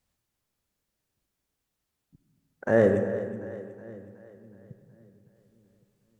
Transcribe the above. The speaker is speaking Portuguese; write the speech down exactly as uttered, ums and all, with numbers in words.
É ele.